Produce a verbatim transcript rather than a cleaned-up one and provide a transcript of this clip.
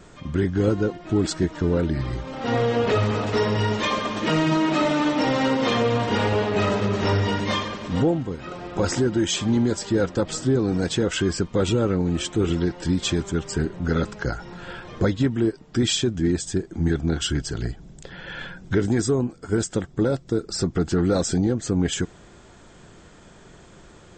Бригада польской кавалерии. Бомбы, последующие немецкие артобстрелы, начавшиеся пожары уничтожили три четверти городка. Погибли тысяча двести мирных жителей. Гарнизон Вестерплятте сопротивлялся немцам еще